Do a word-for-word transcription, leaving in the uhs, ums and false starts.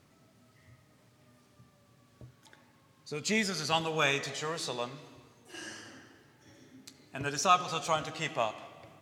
So Jesus is on the way to Jerusalem, and the disciples are trying to keep up.